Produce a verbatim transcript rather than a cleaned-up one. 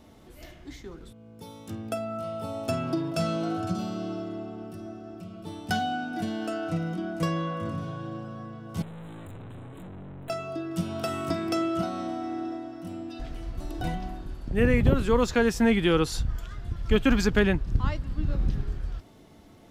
üşüyoruz. Nereye gidiyoruz? Joros Kalesi'ne gidiyoruz. Götür bizi Pelin. Haydi buyurun.